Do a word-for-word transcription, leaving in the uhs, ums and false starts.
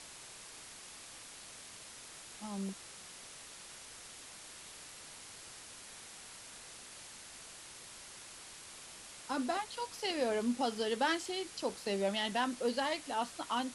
Anladım. A, ben çok seviyorum pazarı. Ben şeyi çok seviyorum, yani ben özellikle aslında